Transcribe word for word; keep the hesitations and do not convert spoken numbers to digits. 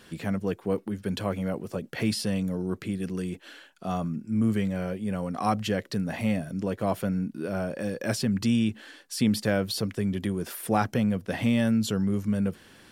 kind of like what we've been talking about with like pacing or repeatedly um, moving a, you know, an object in the hand. Like often uh, S M D seems to have something to do with flapping of the hands or movement of